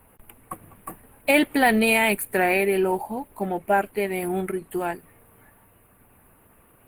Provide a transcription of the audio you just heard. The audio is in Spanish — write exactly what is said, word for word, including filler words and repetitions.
Él planea extraer el ojo como parte de un ritual.